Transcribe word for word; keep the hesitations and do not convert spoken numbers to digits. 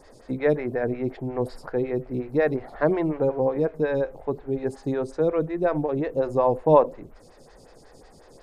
دیگری در یک نسخه دیگری همین روایت خطبه سی و سه رو دیدم با یه اضافاتی.